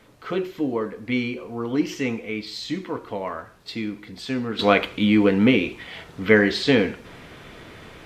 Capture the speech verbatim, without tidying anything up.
Could Ford be releasing a supercar to consumers like you and me very soon?